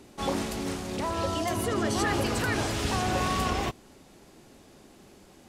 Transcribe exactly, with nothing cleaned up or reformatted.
Inazuma Shanti Turtle!